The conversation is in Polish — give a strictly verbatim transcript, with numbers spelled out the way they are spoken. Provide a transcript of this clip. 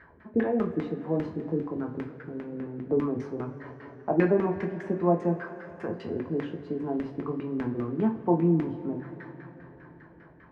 opierający się właśnie tylko na tych y, domysłach. A wiadomo, w takich sytuacjach chcecie jak najszybciej znaleźć tego winnego. Jak powinniśmy